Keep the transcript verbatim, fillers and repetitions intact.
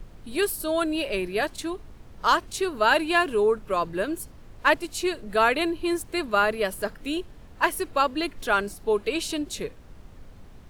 یُس سون یہِ ایریا چھُ اَتھ چھِ واریاہ روڈ پرابلمز اَتہِ چھِ گاڑٮ۪ن ہٕنٛز تہِ واریاہ سختی اَسہِ پبلک ٹرانسپوٹیشن چھِ۔